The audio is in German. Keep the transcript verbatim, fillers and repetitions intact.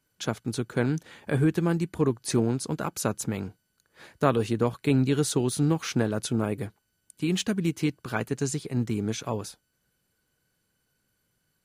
wirtschaften zu können, erhöhte man die Produktions- und Absatzmengen. Dadurch jedoch gingen die Ressourcen noch schneller zu Neige. Die Instabilität breitete sich endemisch aus.